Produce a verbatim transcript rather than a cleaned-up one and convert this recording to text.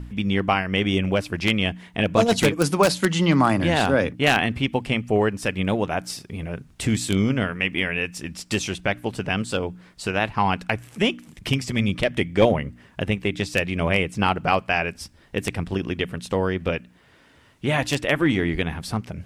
be nearby or maybe in West Virginia, and a bunch oh, that's of right. It was the West Virginia miners, yeah, right? Yeah, and people came forward and said, you know, well, that's you know too soon, or maybe or it's it's disrespectful to them. So so that haunt, I think Kings Dominion kept it going. I think they just said, you know, hey, it's not about that. It's it's a completely different story. But yeah, just every year you're going to have something.